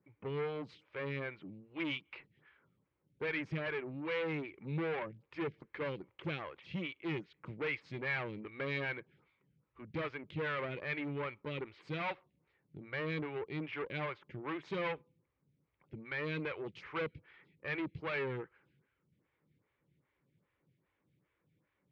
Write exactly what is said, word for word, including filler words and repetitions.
Bulls fans weak that he's had it way more difficult in college. He is Grayson Allen, the man who doesn't care about anyone but himself, the man who will injure Alex Caruso, the man that will trip any player